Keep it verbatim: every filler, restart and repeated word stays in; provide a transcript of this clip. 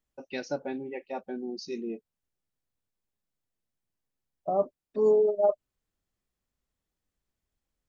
कैसा पहनूं या क्या पहनूं इसीलिए। आप तो आप